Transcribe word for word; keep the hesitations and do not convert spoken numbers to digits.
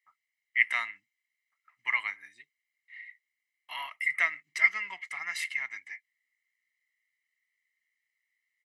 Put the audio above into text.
일단 뭐라고 해야 되지? 어 일단 작은 것부터 하나씩 해야 된대.